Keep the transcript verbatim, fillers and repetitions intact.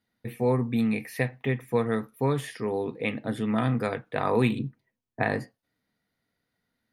Before being accepted for her first role in Azumanga Daioh as